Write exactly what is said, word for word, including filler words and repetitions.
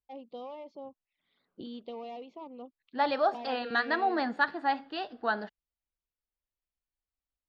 y todo eso y te voy avisando Dale, vos, para eh, mandame un que... mensaje, ¿sabes qué? Cuando